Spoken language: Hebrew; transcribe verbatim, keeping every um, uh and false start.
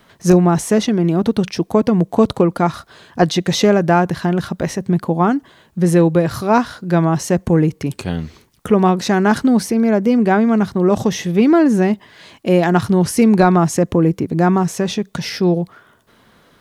זהו מעשה שמניעות אותו תשוקות עמוקות כל כך, עד שקשה לדעת היכן לחפש את מקורן, וזהו בהכרח גם מעשה פוליטי. כן. כלומר, כשאנחנו עושים ילדים, גם אם אנחנו לא חושבים על זה, אנחנו עושים גם מעשה פוליטי, וגם מעשה שקשור